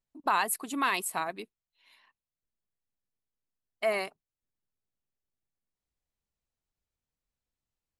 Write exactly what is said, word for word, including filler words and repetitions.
básico demais, sabe? É,